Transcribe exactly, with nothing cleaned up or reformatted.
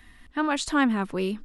How much time have we?